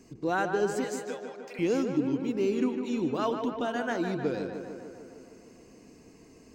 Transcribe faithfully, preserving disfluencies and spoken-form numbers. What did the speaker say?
Pladas estão o Triângulo Mineiro e o Alto Paranaíba.